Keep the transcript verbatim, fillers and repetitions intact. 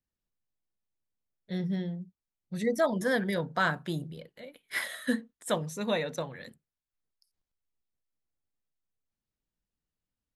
嗯哼，我觉得这种真的没有办法避免哎、总是会有这种人。